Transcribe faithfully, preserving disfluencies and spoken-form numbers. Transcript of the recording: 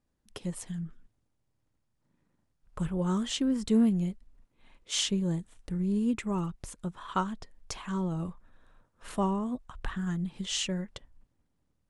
kiss him. But while she was doing it, she let three drops of hot tallow fall upon his shirt.